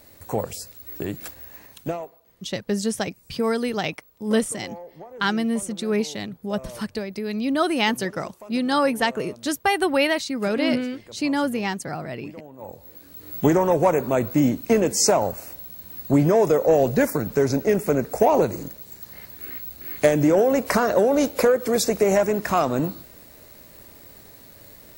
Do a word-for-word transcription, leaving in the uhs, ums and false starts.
Of course. See? Now, is just like purely like, listen, I'm in this situation. What the fuck do I do? And you know the answer, girl. You know exactly. Just by the way that she wrote it, mm-hmm. she knows the answer already. We don't know. We don't know what it might be in itself. We know they're all different. There's an infinite quality. And the only, only characteristic they have in common